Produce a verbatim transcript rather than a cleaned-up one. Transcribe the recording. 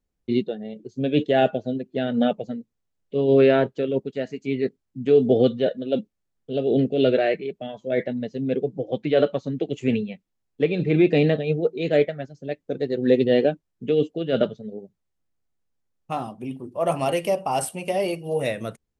जी तो है इसमें भी, क्या पसंद क्या नापसंद। तो यार चलो कुछ ऐसी चीज जो बहुत ज्या- मतलब मतलब उनको लग रहा है कि ये पांच सौ आइटम में से मेरे को बहुत ही ज्यादा पसंद तो कुछ भी नहीं है, लेकिन फिर भी कहीं ना कहीं वो एक आइटम ऐसा सेलेक्ट करके जरूर लेके जाएगा जो उसको ज्यादा पसंद होगा। हाँ बिल्कुल। और हमारे क्या है, पास में क्या है, एक वो है